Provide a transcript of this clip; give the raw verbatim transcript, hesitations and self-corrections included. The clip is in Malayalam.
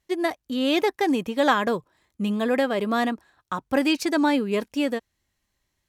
രുന്ന ഏതൊക്കെ നിധികളാടോ നിങ്ങളുടെ വരുമാനം അപ്രതീക്ഷിതമായി ഉയർത്തിയത്?